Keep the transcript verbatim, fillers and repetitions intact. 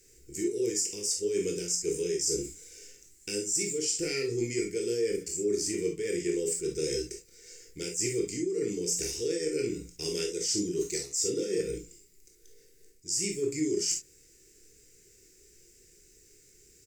wie euch als Heume das gewesen. An sieben Stahl haben wir gelernt, wo sieben Bergen aufgeteilt. Mit sieben Jahren musste ich lernen, an meiner Schule ganz zu lernen. Sieben Jahre